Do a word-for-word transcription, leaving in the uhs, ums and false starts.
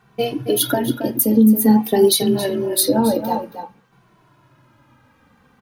Euskal Euskaltzaintza Tradizionalaren Museoa baita.